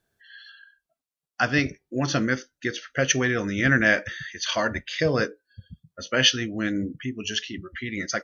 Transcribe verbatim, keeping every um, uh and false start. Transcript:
I think once a myth gets perpetuated on the internet, it's hard to kill it, especially when people just keep repeating it. It's like